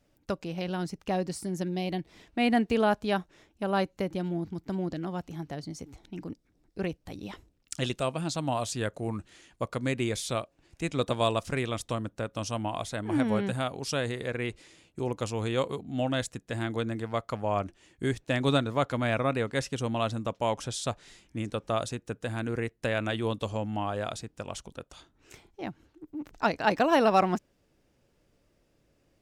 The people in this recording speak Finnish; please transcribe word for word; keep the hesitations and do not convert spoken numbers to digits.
Toki heillä on sitten käytössänsä meidän, meidän tilat ja, ja laitteet ja muut, mutta muuten ovat ihan täysin sitten niin kuin yrittäjiä. Eli tämä on vähän sama asia kuin vaikka mediassa tietyllä tavalla freelance-toimittajat on sama asema. Mm. He voi tehdä useihin eri julkaisuihin. Jo monesti tehdään kuitenkin vaikka vaan yhteen, kuten nyt vaikka meidän Radio Keski-Suomalaisen tapauksessa, niin tota, sitten tehdään yrittäjänä juontohommaa ja sitten laskutetaan. Joo, aika, aika lailla varmasti.